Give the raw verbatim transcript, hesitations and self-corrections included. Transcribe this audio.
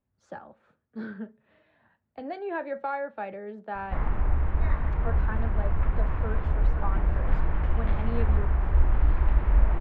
self. And then you have your firefighters that are kind of like the first responders when any of your